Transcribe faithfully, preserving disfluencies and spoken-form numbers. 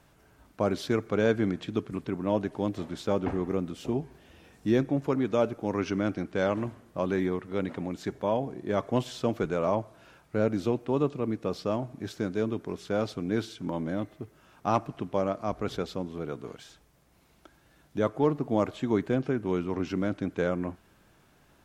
parecer prévio emitido pelo Tribunal de Contas do Estado do Rio Grande do Sul e em conformidade com o regimento interno, a Lei Orgânica Municipal e a Constituição Federal, realizou toda a tramitação, estendendo o processo, neste momento, apto para a apreciação dos vereadores. De acordo com o artigo oitenta e dois do regimento interno,